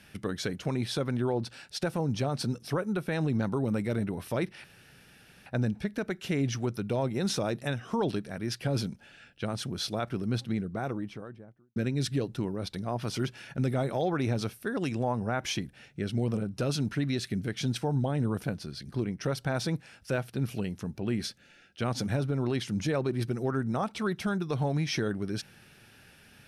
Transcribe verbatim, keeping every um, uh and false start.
say twenty-seven-year-old Stephone Johnson threatened a family member when they got into a fight, and then picked up a cage with the dog inside and hurled it at his cousin. Johnson was slapped with a misdemeanor battery charge after admitting his guilt to arresting officers, and the guy already has a fairly long rap sheet. He has more than a dozen previous convictions for minor offenses, including trespassing, theft, and fleeing from police. Johnson has been released from jail, but he's been ordered not to return to the home he shared with his